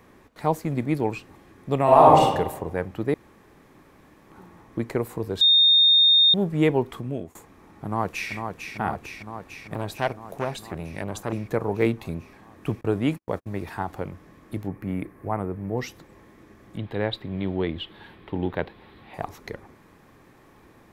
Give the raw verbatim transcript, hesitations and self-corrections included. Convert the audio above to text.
Healthy individuals don't allow us to care for them today. We care for this. We'll be able to move a notch, a notch, a notch, a notch, and I start questioning and I start interrogating to predict what may happen. It would be one of the most interesting new ways to look at healthcare.